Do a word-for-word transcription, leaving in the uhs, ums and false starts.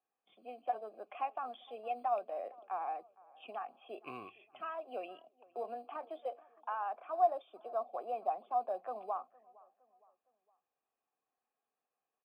实际叫做开放式烟道的呃取暖器。嗯，它有一我们它就是啊、呃，它为了使这个火焰燃烧得更旺。